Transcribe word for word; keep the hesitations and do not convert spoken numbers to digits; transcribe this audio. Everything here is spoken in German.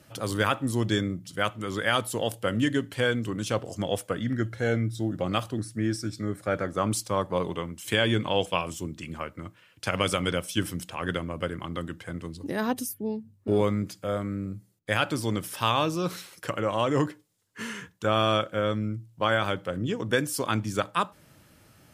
Also wir hatten so den, wir hatten, also er hat so oft bei mir gepennt und ich habe auch mal oft bei ihm gepennt, so übernachtungsmäßig, ne, Freitag, Samstag war oder Ferien auch, war so ein Ding halt, ne. Teilweise haben wir da vier, fünf Tage dann mal bei dem anderen gepennt und so. Ja, hattest du. Ja. Und ähm, er hatte so eine Phase, keine Ahnung, da ähm, war er halt bei mir und wenn es so an dieser Ab